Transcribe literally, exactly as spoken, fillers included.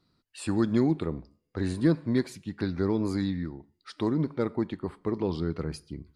Сегодня утром президент Мексики Кальдерон заявил, что рынок наркотиков продолжает расти.